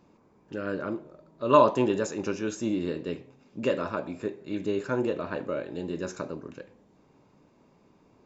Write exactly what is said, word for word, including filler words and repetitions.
ya I'm a lot of thing they just introduce it that they get the hype, if they can't get the hype right then they just cut the project.